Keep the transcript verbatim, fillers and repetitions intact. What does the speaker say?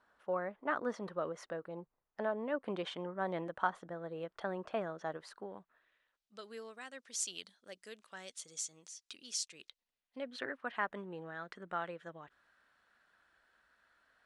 four. Not listen to what was spoken, and on no condition run in the possibility of telling tales out of school. But we will rather proceed, like good quiet citizens, to East Street, and observe what happened meanwhile to the body of the watch.